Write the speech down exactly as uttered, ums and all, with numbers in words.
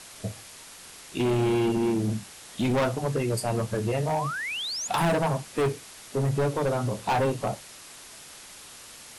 Y igual como te digo, o sea, los rellenos. Ah, hermano, que, que me estoy acordando, arepa.